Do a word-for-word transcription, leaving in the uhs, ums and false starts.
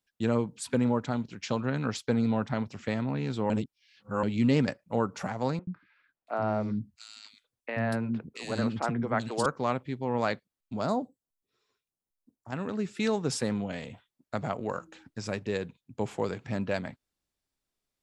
you know, spending more time with their children or spending more time with their families or, or you name it, or traveling. Um, and when it was time to go back to work, a lot of people were like, well, I don't really feel the same way about work as I did before the pandemic.